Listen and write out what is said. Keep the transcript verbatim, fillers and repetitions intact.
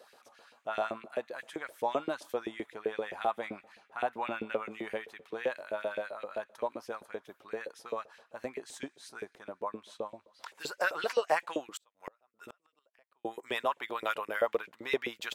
Um, I, I took a fondness for the ukulele, having had one and never knew how to play it. Uh, I, I taught myself how to play it, so I think it suits the kind of Burns song. There's a little echo somewhere. That little echo may not be going out on air, but it may be just